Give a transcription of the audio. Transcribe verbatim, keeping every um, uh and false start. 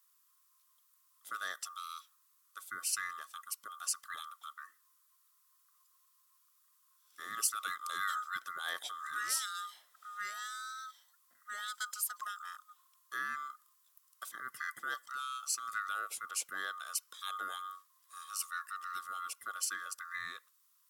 For that to be the first scene, I think is pretty disappointing to me. You just went out there and read the reaction reviews. Really the disappointment. Um, I think we could what the some of the results were displaying as pandering as a very good review of what I was going to say as the raid.